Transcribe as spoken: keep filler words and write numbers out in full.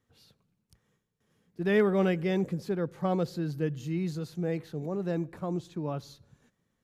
Today we're going to again consider promises that Jesus makes, and one of them comes to us